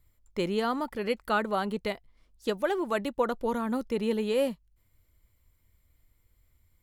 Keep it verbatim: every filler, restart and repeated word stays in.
தெரியாம credit card வாங்கிட்டேன், எவ்வளவு வட்டி போடப் போறானோ தெரியலையே.